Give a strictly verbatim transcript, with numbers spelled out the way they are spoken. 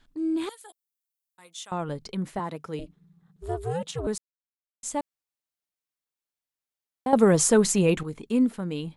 Never, cried Charlotte emphatically. The virtuous never associate with infamy.